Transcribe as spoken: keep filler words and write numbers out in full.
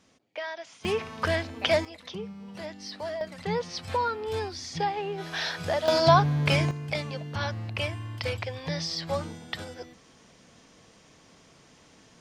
Got a secret, can you keep it? Swear this one you'll save. Better lock it in your pocket, taking this one to the